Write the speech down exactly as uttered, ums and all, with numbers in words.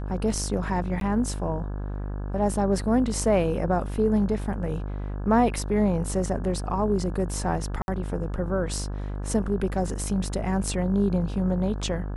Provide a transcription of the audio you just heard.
I guess you'll have your hands full. But as I was going to say about feeling differently, my experience is that there's always a good-sized party for the perverse, simply because it seems to answer a need in human nature.